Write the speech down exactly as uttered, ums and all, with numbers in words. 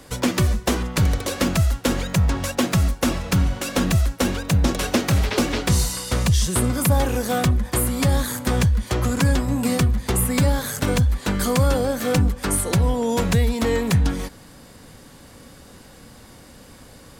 Жүзің қызарған сияқты, көрінген сияқты, қылығың сұлу бейнең.